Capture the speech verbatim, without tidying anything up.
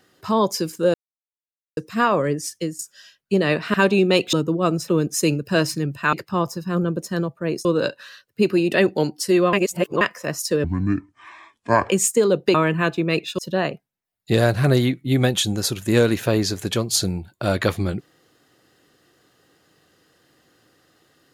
part of the, the power is, is, you know, how do you make sure the ones influencing the person in power, part of how Number ten operates, or that the people you don't want to are taking access to it? That is still a big power, and how do you make sure today? Yeah, and Hannah, you, you mentioned the sort of the early phase of the Johnson uh, government.